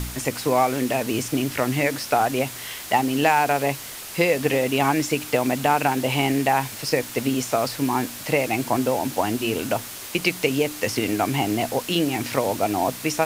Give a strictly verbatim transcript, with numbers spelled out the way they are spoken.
sexualundervisning från högstadiet där min lärare, högröd i ansiktet och med darrande händer, försökte visa oss hur man trär en kondom på en dildo. Vi tyckte jättesynd om henne och ingen frågade något. Vi satt